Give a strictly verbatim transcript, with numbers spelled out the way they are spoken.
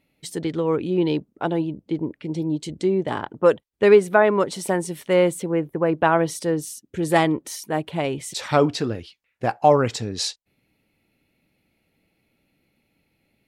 You studied law at uni. I know you didn't continue to do that, but there is very much a sense of theatre with the way barristers present their case. Totally. They're orators.